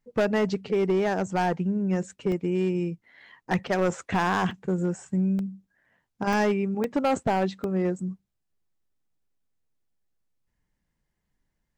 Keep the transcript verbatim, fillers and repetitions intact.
desculpa, né, de querer as varinhas, querer aquelas cartas, assim. Ai, muito nostálgico mesmo.